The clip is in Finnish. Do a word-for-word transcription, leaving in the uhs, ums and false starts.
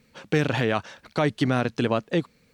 perhe ja kaikki määrittelivät, ei